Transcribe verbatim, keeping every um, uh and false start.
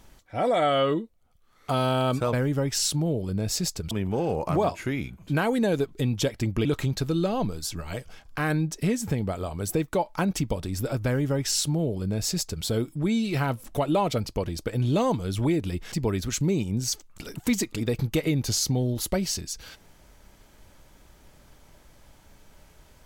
Hello. Um, very, very small in their systems. Tell me more. I'm well, intrigued. Now we know that injecting bleach, looking to the llamas, right? And here's the thing about llamas. They've got antibodies that are very, very small in their system. So we have quite large antibodies, but in llamas, weirdly, antibodies, which means physically they can get into small spaces.